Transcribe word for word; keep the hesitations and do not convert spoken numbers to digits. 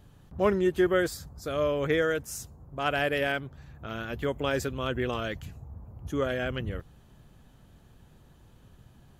Morning YouTubers. So here it's about eight A M Uh, at your place it might be like two A M and you're